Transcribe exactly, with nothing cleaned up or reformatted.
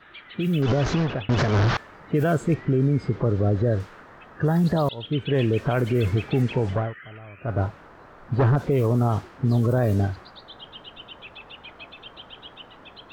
ᱤᱧ ᱩᱫᱟᱥᱤᱧ ᱛᱟᱦᱮᱸ ᱠᱟᱱᱟ ᱪᱮᱫᱟᱜ ᱥᱮ ᱠᱞᱤᱱᱤᱝ ᱥᱩᱯᱟᱨভাইᱡᱟᱨ ᱠᱞᱟᱭᱮᱱᱴᱟᱜ ᱚᱯᱷᱤᱥ ᱨᱮ ᱞᱮᱛᱟᱲ ᱜᱮ ᱦᱩᱠᱩᱢ ᱠᱚ ᱵᱟᱭ ᱯᱟᱞᱟᱣ ᱟᱠᱟᱫᱟ ᱡᱟᱦᱟᱸᱛᱮ ᱚᱱᱟ ᱱᱚᱝᱨᱟᱭᱮᱱᱟ।